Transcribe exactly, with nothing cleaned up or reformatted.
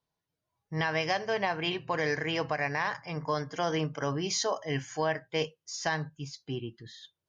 Navegando en abril por el río Paraná, encontró de improviso el fuerte Sancti Spíritus.